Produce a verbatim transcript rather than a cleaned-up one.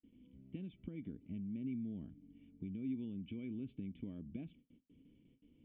Dennis Prager, and many more. We know you will enjoy listening to our best